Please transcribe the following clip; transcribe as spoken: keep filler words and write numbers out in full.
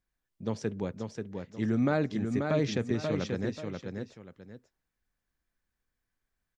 dans cette boîte. Dans cette boîte. Et le mal qui ne s'est pas échappé sur la planète, sur la planète, sur la planète,